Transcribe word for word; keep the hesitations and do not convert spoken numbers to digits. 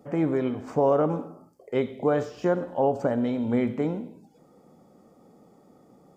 will form a question of any meeting